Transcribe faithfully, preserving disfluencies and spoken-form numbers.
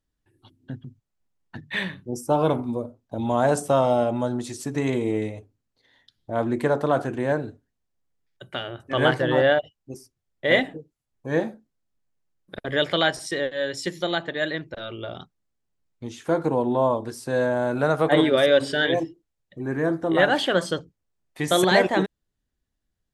مستغرب. طب ما يا اسطى، امال مش السيتي قبل كده طلعت الريال؟ ط- الريال طلعت طلعت. الريال. بس. ايه؟ ايه. الريال طلعت الس- السيتي طلعت الريال امتى ولا؟ مش فاكر والله، بس آه، اللي انا فاكره ايوه بس ايوه، ان السنه اللي الريال، ف- اللي الريال يا طلع باشا بس في السنه طلعتها اللي